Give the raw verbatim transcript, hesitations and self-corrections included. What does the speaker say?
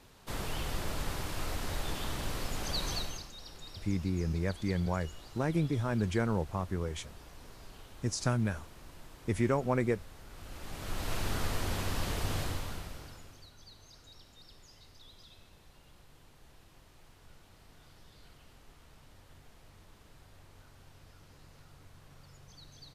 P D and the F D N Y, lagging behind the general population. It's time now. If you don't want to get